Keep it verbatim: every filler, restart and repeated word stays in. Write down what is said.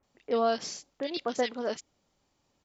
it was twenty percent because I